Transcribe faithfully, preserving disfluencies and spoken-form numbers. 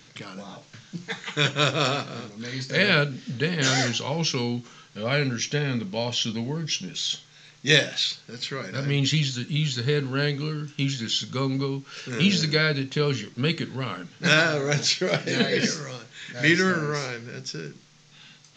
Got it. Wow. I'm amazed. And Dan is also, I understand, the boss of the Wordsmiths. Yes, that's right. That I, means he's the he's the head wrangler. He's the Sagungo. Uh, he's the guy that tells you, make it rhyme. Ah, that's right. Nice. Make it rhyme. Nice, Meter nice. and rhyme. That's it.